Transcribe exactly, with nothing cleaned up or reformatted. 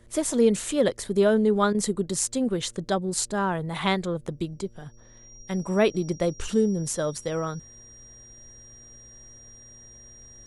Cecily and Felix were the only ones who could distinguish the double star in the handle of the Big Dipper, and greatly did they plume themselves thereon.